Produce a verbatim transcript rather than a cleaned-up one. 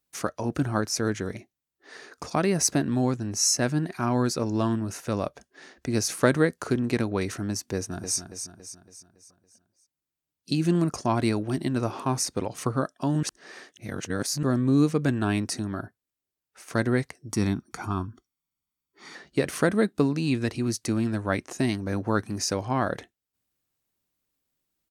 for open heart surgery. Claudia spent more than seven hours alone with Philip because Frederick couldn't get away from his business. Even when Claudia went into the hospital for her own to remove a benign tumor, Frederick didn't come. Yet Frederick believed that he was doing the right thing by working so hard.